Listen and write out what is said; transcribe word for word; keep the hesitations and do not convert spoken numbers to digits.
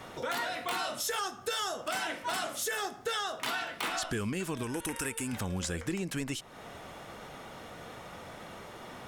Bergman! Chantal! Bergman! Chantal! Bergman! Speel mee voor de lotto-trekking van woensdag drieëntwintig